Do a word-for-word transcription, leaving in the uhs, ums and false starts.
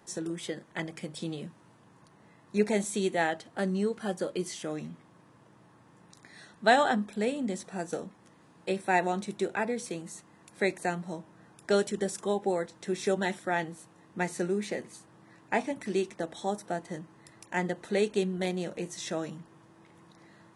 solution and continue. You can see that a new puzzle is showing. While I'm playing this puzzle, if I want to do other things, for example, go to the scoreboard to show my friends my solutions, I can click the pause button and the play game menu is showing.